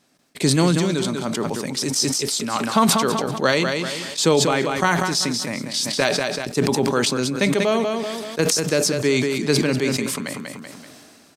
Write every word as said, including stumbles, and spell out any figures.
Because no one's doing those uncomfortable things. It's, it's, it's not comfortable, right? So by practicing things that the typical person doesn't think about, that's, that's, a big, that's been a big thing for me.